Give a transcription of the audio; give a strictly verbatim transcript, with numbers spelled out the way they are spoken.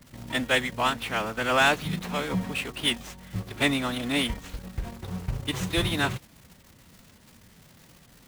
and baby bike trailer that allows you to tow or push your kids depending on your needs. It's sturdy enough